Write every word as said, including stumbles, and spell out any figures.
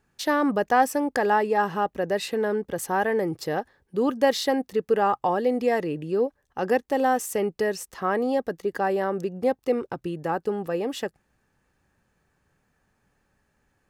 तेषां बतासं कलायाः प्रदर्शनं प्रसारणं च Doordarshan Tripura all India radio, Agartala centre स्थानीय पत्रिकायां विज्ञप्तिम् अपि दातुं वयं शक्नुमः।